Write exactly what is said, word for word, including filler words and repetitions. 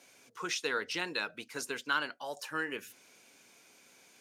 push their agenda because there's not an alternative